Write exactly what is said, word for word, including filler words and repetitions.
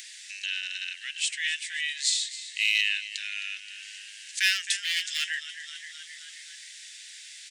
uh, registry entries and uh, found twelve hundred